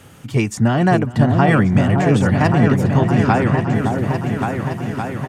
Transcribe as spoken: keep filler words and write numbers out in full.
Kate's nine out of ten hiring managers are having difficulty hiring.